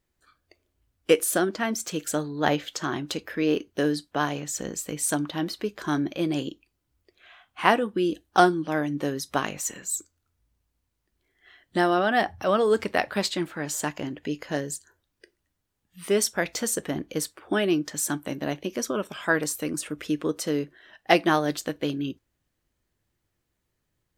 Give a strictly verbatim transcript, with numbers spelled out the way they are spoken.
It sometimes takes a lifetime to create those biases. They sometimes become innate. How do we unlearn those biases? Now, I want to I want to look at that question for a second, because this participant is pointing to something that I think is one of the hardest things for people to acknowledge that they need.